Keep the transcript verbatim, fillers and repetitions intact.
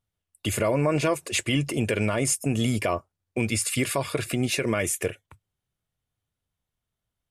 Die Frauenmannschaft spielt in der Naisten Liiga und ist vierfacher finnischer Meister.